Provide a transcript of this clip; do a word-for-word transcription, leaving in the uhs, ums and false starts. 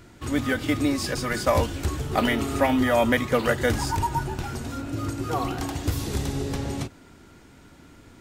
With your kidneys as a result, I mean, from your medical records? No.